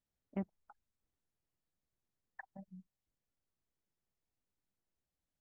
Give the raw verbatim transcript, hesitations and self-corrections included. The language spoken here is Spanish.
En-